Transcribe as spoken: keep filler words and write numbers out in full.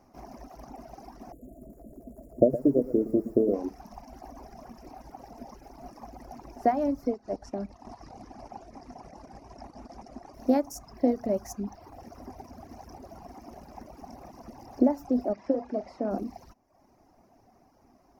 Testig a két fél. Sei ein Fehlplexer. Jetzt Fehlplexen. Lass dich auf Fehlplex hören.